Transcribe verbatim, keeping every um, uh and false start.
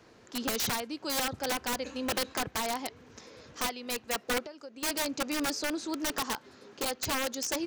की है, शायद ही कोई और कलाकार इतनी मदद कर पाया है। हाल ही में एक वेब पोर्टल को दिए गए इंटरव्यू में सोनू सूद ने कहा कि अच्छा हो जो सही